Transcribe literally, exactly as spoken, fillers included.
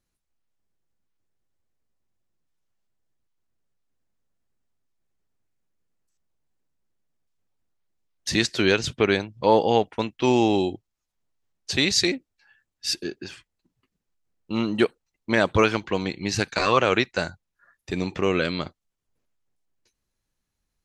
Sí, estuviera súper bien. O, o pon tu... Sí, sí. S- eh, mm, Yo, mira, por ejemplo, mi, mi secadora ahorita tiene un problema.